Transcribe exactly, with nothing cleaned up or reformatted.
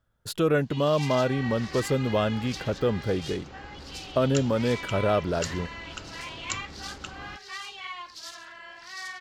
રેસ્ટોરન્ટમાં મારી મનપસંદ વાનગી ખતમ થઈ ગઈ અને મને ખરાબ લાગ્યું.